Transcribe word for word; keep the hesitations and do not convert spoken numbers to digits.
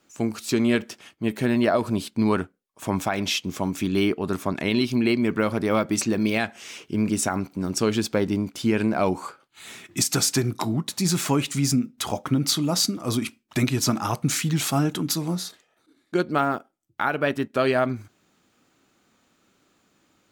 funktioniert. Wir können ja auch nicht nur vom Feinsten, vom Filet oder von ähnlichem leben. Wir brauchen ja auch ein bisschen mehr im Gesamten. Und so ist es bei den Tieren auch. Ist das denn gut, diese Feuchtwiesen trocknen zu lassen? Also ich denke jetzt an Artenvielfalt und sowas. Gut, man arbeitet da ja